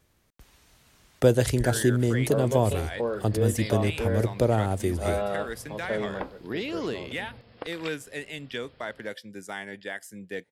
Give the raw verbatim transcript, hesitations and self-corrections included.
Byddech chi'n gallu mynd yn yfory, ond mae'n dibynnu pa mor braf yw hi. Really? Yeah, it was an in-joke by production designer Jackson Dick.